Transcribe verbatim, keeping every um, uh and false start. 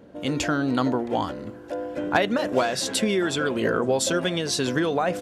Intern number one. I had met Wes two years earlier while serving as his real-life